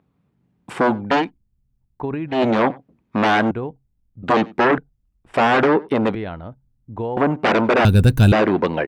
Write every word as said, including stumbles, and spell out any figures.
ഫുഗ്ഡി, കൊറിഡീഞ്ഞോ, മാൻഡോ, ദുൽപോഡ്, ഫാഡോ എന്നിവയാണ് ഗോവൻ പരമ്പരാഗത കലാരൂപങ്ങൾ.